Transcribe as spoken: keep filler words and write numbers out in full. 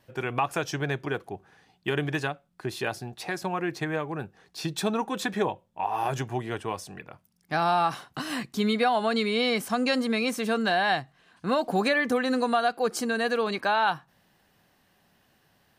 들을 막사 주변에 뿌렸고 여름이 되자 그 씨앗은 채송화를 제외하고는 지천으로 꽃을 피워 아주 보기가 좋았습니다. 야, 김희병 어머님이 성견지명이 쓰셨네. 뭐 고개를 돌리는 곳마다 꽃이 눈에 들어오니까